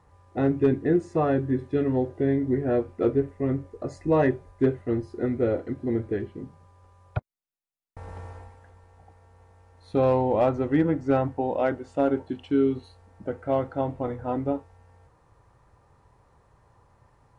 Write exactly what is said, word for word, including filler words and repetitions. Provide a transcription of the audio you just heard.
and then inside this general thing we have a different, a slight difference in the implementation. So as a real example, I decided to choose the car company Honda.